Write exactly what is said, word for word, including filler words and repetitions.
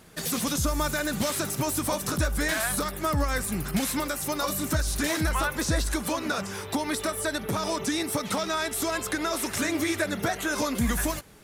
So wurde schon mal deinen Boss Explosive Auftritt erwähnt. Sag mal Ryzen, muss man das von außen verstehen? Das hat mich echt gewundert. Komisch, dass deine Parodien von Connor eins zu eins genauso klingen wie deine Battle-Runden gefunden.